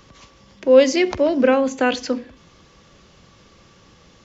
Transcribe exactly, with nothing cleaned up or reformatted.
поззи по бравл старсу